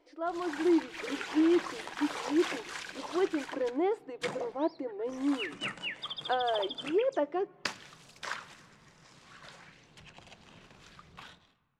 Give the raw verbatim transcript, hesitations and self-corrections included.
Йшла можливість відкрити ці квіти і потім принести і подарувати мені. А, є така